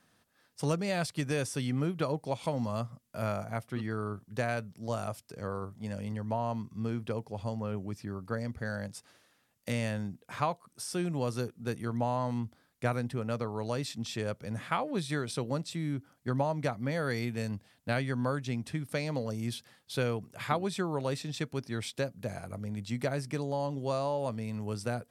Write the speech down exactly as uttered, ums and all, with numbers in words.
So let me ask you this. So you moved to Oklahoma uh, after your dad left, or, you know, and your mom moved to Oklahoma with your grandparents. And how soon was it that your mom got into another relationship? And how was your, so once you, your mom got married and now you're merging two families. So how was your relationship with your stepdad? I mean, did you guys get along well? I mean, was that,